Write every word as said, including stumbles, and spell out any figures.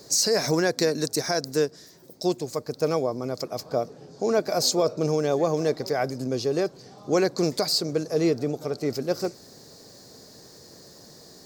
صحيح هناك الاتحاد قوته فك التنوع معنا في الأفكار، هناك أصوات من هنا وهناك في عديد المجالات، ولكن تحسم بالآلية الديمقراطية في الآخر